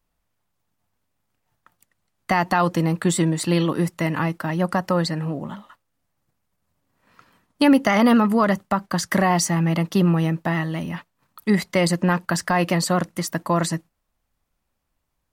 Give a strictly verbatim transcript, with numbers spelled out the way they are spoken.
Tämä tautinen kysymys lillu yhteen aikaan joka toisen huulella. Ja mitä enemmän vuodet pakkas krääsää meidän kimmojen päälle ja yhteisöt nakkas kaiken sorttista korset